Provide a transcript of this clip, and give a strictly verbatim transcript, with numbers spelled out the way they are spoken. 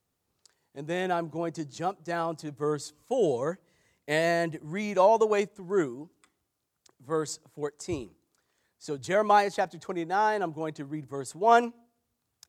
And then I'm going to jump down to verse four and read all the way through verse fourteen. So Jeremiah chapter twenty-nine, I'm going to read verse one.